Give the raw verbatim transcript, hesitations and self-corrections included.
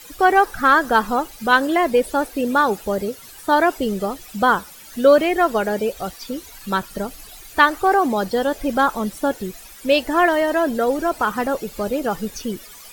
ଙ୍କର ଖାଁଗାହ ବାଂଲାଦେଶ ସୀମା ଉପରେ ସରପିଙ୍ଗ ବା ଲୋରେରଗଡ଼ରେ ଅଛି, ମାତ୍ର ତାଙ୍କର ମଜର ଥିବା ଅଂଶଟି ମେଘାଳୟର ଲଉର ପାହାଡ଼ ଉପରେ ରହିଛି।